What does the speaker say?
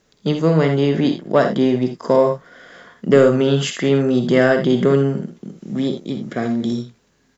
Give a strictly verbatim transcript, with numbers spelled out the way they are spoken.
even when they read what they recall the mainstream media they don't read IT blindly